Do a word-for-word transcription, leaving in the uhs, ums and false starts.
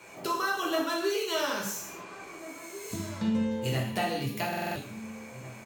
¡Tomamos las Malvinas! Era tal el escándalo